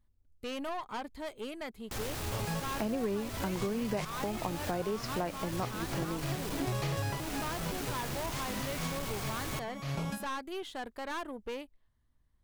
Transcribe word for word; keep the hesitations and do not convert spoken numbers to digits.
તેનો અર્થ એ નથી કે Anyway, I'm going back home on Friday's flight and not returning. કાર્બોહાઈડ્રેટનું રૂપાંતર સાદી શર્કરા રૂપે